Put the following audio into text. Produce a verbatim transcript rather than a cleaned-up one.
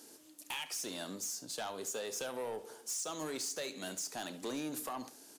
axioms, shall we say, several summary statements kind of gleaned from